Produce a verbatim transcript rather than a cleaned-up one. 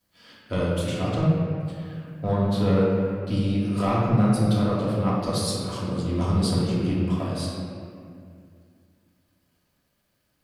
äh, Psychiater und, äh, die raten dann zum Teil auch davon ab, das zu machen. Also, die machen das ja nicht um jeden Preis.